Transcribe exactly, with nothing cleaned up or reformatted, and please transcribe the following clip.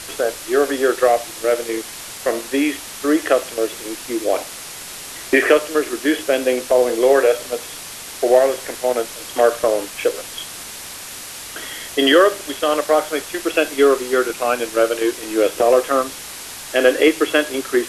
percent year-over-year drop in revenue from these three customers in Q one. These customers reduced spending following lowered estimates for wireless components and smartphone shipments. In Europe, we saw an approximately two percent year-over-year decline in revenue in U S dollar terms and an eight percent increase